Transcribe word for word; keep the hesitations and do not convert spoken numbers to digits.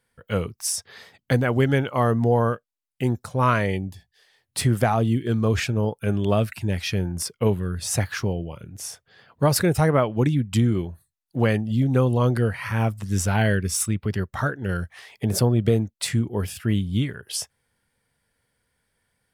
oats, and that women are more inclined to value emotional and love connections over sexual ones. We're also going to talk about what do you do when you no longer have the desire to sleep with your partner and it's only been two or three years.